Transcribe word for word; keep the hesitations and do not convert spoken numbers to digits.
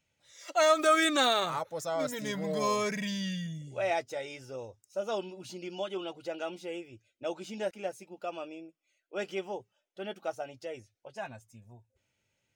I am the winner. Hapo sawa. Mimi ni mgori. Wewe acha hizo. Sasa ushindi mmoja unakuchangamsha hivi na ukishinda kila siku kama mimi. Wewe Kevo, twende tukasanitize. Achana na Steve.